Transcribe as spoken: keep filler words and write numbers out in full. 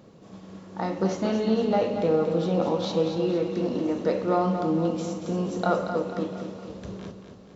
I personally like the version of Shaggy rapping in the background to mix things up a bit.